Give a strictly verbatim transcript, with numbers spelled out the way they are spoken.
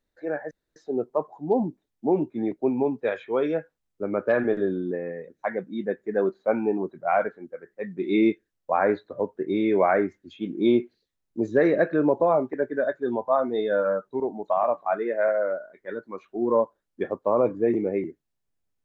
اخيرا احس ان الطبخ ممكن ممكن يكون ممتع شويه لما تعمل ال- الحاجه بايدك كده وتفنن وتبقى عارف انت بتحب ايه وعايز تحط ايه وعايز تشيل ايه. مش زي اكل المطاعم، كده كده اكل المطاعم هي طرق متعارف عليها، اكلات مشهوره بيحطها لك زي ما هي.